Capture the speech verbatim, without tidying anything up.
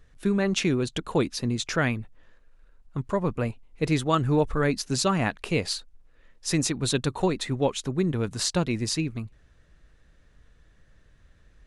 Fu Manchu has dacoits in his train, and probably it is one who operates the Zayat Kiss, since it was a dacoit who watched the window of the study this evening.